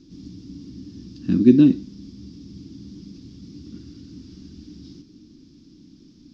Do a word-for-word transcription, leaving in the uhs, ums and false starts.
Have a good night.